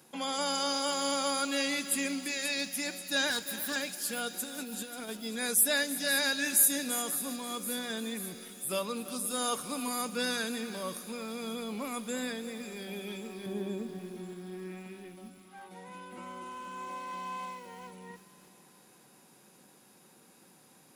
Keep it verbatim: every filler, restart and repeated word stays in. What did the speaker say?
Aman eğitim bitip de tüfek çatınca yine sen gelirsin aklıma benim. Zalim kız aklıma benim, aklıma benim.